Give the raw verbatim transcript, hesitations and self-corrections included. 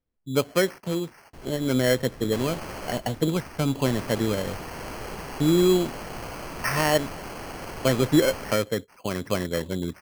The first case in America to begin with, I, I think it was some point in February, you had, like, with your perfect twenty twenty vision, you